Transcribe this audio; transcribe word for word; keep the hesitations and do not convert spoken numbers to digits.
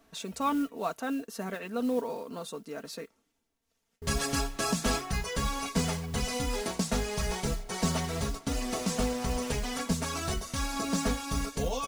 Washington waa tan Sahar Cidla Nuur oo noo soo diyaarisay.